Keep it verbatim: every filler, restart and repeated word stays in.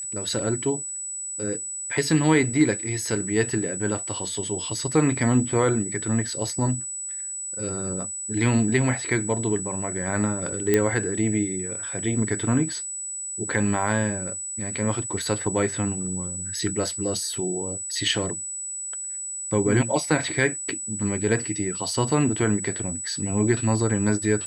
لو سألته، آه، بحيث ان هو يدي لك ايه السلبيات اللي قابلها في تخصصه، خاصة ان كمان بتوع الميكاترونكس اصلا آه، ليهم ليهم احتكاك برضه بالبرمجة. يعني انا ليا واحد قريبي خريج ميكاترونكس، وكان معاه يعني كان واخد كورسات في بايثون وسي بلس بلس وسي شارب، فبقى لهم مم. اصلا احتكاك بمجالات كتير، خاصة بتوع الميكاترونكس. من وجهة نظري الناس ديت